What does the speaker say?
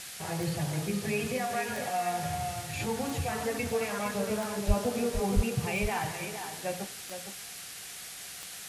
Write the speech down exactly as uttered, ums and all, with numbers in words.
আমাদের সামনে কিন্তু এই যে আমার সবুজ পাঞ্জাবি পরে আমার যত যতগুলো কর্মী ভাইয়েরা আছে, যত